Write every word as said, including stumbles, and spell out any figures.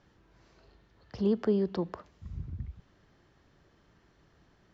клипы ютуб